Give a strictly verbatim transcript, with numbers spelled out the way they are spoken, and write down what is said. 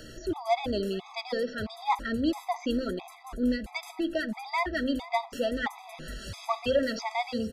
Su mujer en el Ministerio de Familia a Mirta Simone, una técnica de larga militancia en arte. Volvieron a allanar el